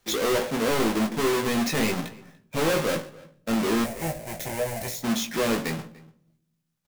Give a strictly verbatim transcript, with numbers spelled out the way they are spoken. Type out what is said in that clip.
are often old and poorly maintained, however, and are important to long-distance driving.